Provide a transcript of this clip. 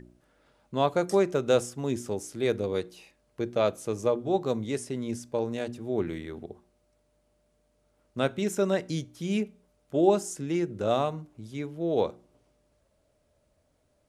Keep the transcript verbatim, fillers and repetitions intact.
Ну а какой тогда смысл следовать, пытаться за Богом, если не исполнять волю Его? Написано идти по следам Его.